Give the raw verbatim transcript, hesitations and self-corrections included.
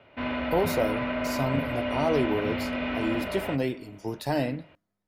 Also, some Nepali words are used differently in Bhutan.